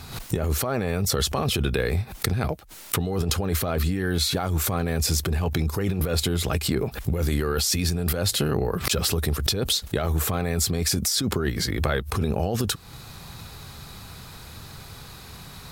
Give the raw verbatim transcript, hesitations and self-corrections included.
Yahoo Finance, our sponsor today, can help. For more than twenty-five years, Yahoo Finance has been helping great investors like you. Whether you're a seasoned investor or just looking for tips, Yahoo Finance makes it super easy by putting all the... T-